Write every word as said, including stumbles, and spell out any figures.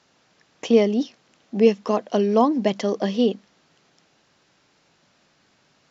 clearly we've got a long battle ahead